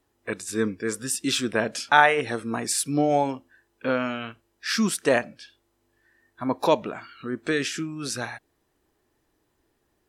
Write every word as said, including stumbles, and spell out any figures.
at Zim, there's this issue that I have my small uh, shoe stand. I'm a cobbler. I repair shoes. I